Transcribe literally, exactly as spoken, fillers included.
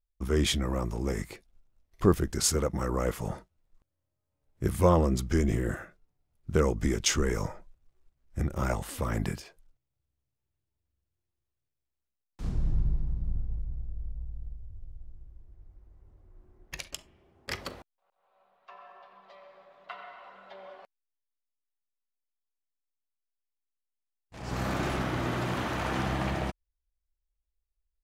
elevation around the lake. Perfect to set up my rifle. If Vahlen's been here, there'll be a trail, and I'll find it.